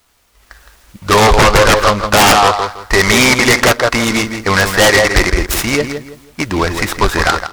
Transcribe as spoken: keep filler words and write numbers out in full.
Dopo aver affrontato temibili e cattivi e una serie di peripezie, i due si sposeranno.